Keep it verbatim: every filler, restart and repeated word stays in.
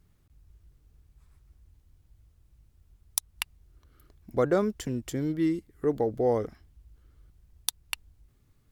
Bɔdɔm tuntum bi robɔ ball.